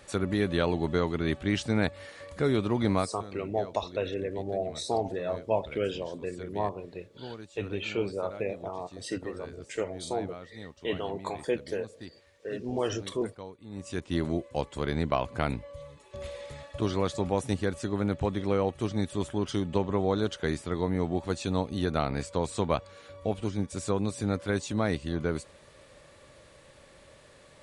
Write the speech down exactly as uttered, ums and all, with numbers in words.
Srbije, dijalogu Beograda i Prištine, kao i o drugim aktualnim... Simplement partager les moments ensemble et avoir, tu vois, genre des mémoires et des, et des choses à faire, à essayer des aventures ensemble. Et donc, en fait, moi je trouve... inicijativu Otvoreni Balkan. Tužilaštvo Bosne i Hercegovine podiglo je optužnicu u slučaju Dobrovoljačka, istragom je obuhvaćeno jedanaest osoba. Optužnica se odnosi na treći maj hiljadu devetsto